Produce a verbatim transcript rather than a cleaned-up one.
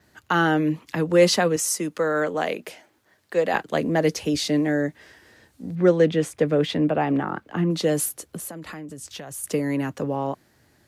Um, I wish I was super like good at like meditation or religious devotion, but I'm not. I'm just, sometimes it's just staring at the wall.